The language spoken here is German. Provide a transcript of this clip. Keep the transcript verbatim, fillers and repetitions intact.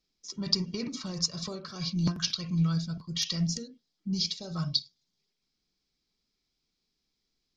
ist mit dem ebenfalls erfolgreichen Langstreckenläufer Kurt Stenzel nicht verwandt.